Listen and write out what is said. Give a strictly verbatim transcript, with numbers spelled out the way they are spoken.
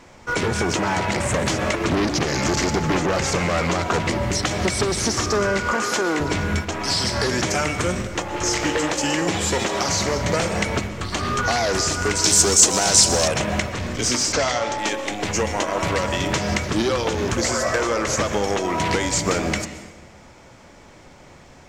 This is my professor. Greetings, this is the big Rastaman Maccabees. This is Sister Kofu. This is Eddie Tanton, speaking to you from Aswad Band. Hi, this is Prince DeForce from Aswad. This is Carl Eaton, drummer of Roddy. Yo, this is Errol Faberhole, bassman.